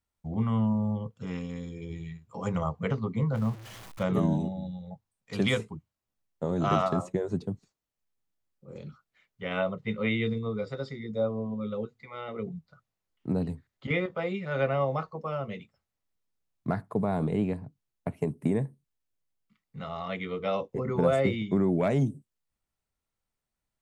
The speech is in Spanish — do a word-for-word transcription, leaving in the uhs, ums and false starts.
Uno, eh, hoy no me acuerdo quién ganó. El Ganó el Chelsea. Liverpool. No, el del Ah, Chelsea ganó esa Champions. bueno. Ya, Martín, hoy yo tengo que hacer, así que te hago la última pregunta. Dale. ¿Qué país ha ganado más Copa de América? Más Copa América. Argentina. No, equivocado. Eh, Brasil. Uruguay. Uruguay.